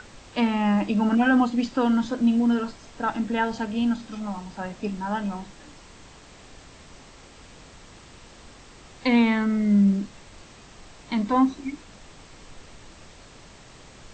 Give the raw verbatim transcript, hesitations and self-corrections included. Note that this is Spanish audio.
Eh, y como no lo hemos visto nos, ninguno de los empleados aquí, nosotros no vamos a decir nada ni vamos. Eh, entonces...